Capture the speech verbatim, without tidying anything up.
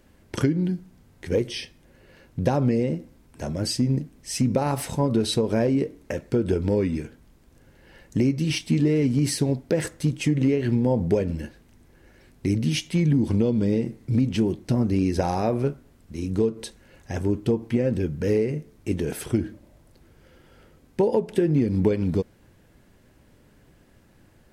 Prune, quetch, damé, damascine, si bas franc de s'oreille et peu de moille. Les distillés y sont particulièrement bonnes. Les distillures nommées mijotant des aves, des gouttes, avotopiens de baies et de fruits. Pour obtenir une bonne gotte,